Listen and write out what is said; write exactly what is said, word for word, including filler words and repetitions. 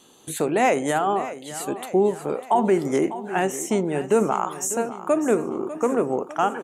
Le Soleil, hein, qui se trouve en Bélier, un signe de Mars, comme le, comme le vôtre, hein.